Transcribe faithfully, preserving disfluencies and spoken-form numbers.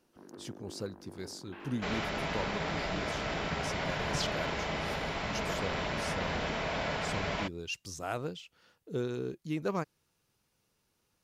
se o Conselho tivesse proibido totalmente os juízes aceitarem esses cargos. Isto são, são, são medidas pesadas uh, e ainda bem.